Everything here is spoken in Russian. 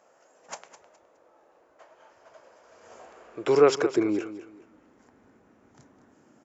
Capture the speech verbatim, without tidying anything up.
дурашка ты мир